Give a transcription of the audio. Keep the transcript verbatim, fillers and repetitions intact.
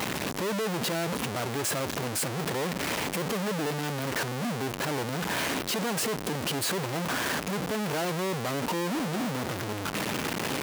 Pwede bichar barge sa pun samutre ito hudlena menkhan bithalena chidang se tunki sudha mutang rave bangko napatuna